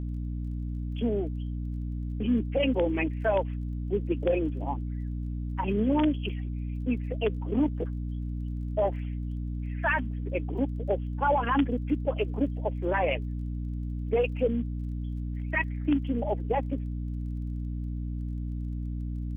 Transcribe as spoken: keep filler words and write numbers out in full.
to entangle myself with the goings on. I knew it's, it's a group of thugs, a group of power-hungry people, a group of liars. They can start thinking of just